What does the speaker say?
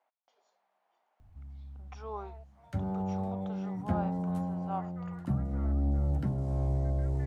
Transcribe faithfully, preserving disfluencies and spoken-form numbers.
джой ты почему то живая после завтрака